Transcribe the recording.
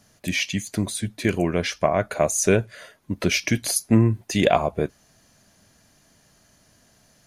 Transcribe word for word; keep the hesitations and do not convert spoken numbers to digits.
Die Stiftung Südtiroler Sparkasse unterstützten die Arbeit.